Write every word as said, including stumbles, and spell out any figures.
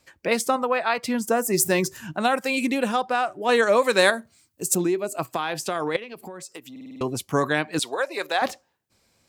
based on the way iTunes does these things. Another thing you can do to help out while you're over there is to leave us a five-star rating. Of course, if you feel this program is worthy of that,